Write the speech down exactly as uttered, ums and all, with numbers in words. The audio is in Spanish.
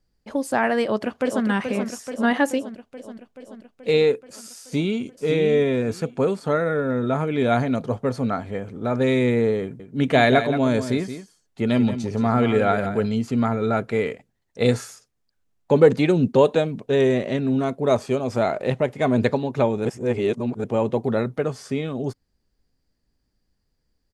usar de otros personajes, ¿no es así? Eh, sí, eh, se puede usar las habilidades en otros personajes. La de Micaela, como decís, tiene muchísimas habilidades buenísimas. La que es convertir un tótem eh, en una curación, o sea, es prácticamente como Claudette, de que se puede autocurar, pero sin